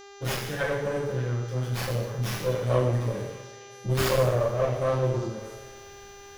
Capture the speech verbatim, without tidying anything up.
بس في حاجات تانية انت ما جربتهاش الصراحة، مش الأول طيب. بالنسبة للأرقام